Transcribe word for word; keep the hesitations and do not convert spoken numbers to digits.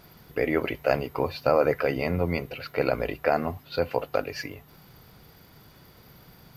El Imperio británico estaba decayendo mientras que el americano se fortalecía.